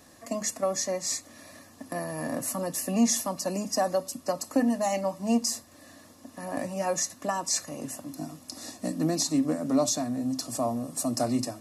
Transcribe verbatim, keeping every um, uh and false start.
verwerkingsproces uh, van het verlies van Talita, dat, dat kunnen wij nog niet uh, een juiste plaats geven. Ja. De mensen die belast zijn in het geval van Talita,